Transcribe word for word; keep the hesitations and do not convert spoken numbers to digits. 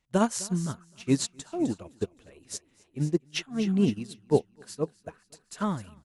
Thus much is told of the place in the Chinese books of that time.